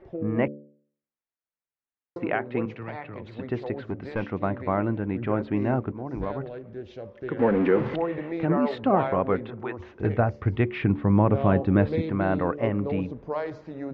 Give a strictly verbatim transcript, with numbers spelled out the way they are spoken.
Next, the Acting Director of Statistics with the Central Bank of Ireland, and he joins me now. Good morning, Robert. Good morning, Joe. Can we start, Robert, with that prediction for modified domestic demand, or M D?